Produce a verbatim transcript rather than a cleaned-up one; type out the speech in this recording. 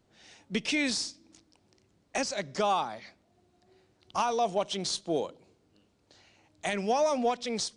Because as a guy, I love watching sport. And while I'm watching sport,